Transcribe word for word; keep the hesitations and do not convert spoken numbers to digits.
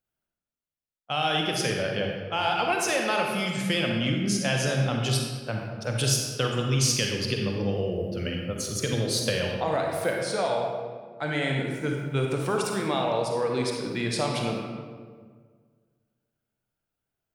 Uh, you could say that, yeah. Uh, I wouldn't say I'm not a huge fan of mutants, as in I'm just, I'm, I'm just their release schedule is getting a little old to me. That's it's getting a little stale. All right, fair. So, I mean, the the, the first three models, or at least the assumption of